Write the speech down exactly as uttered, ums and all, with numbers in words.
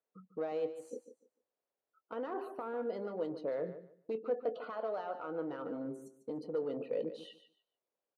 writes, on our farm in the winter, we put the cattle out on the mountains into the wintridge.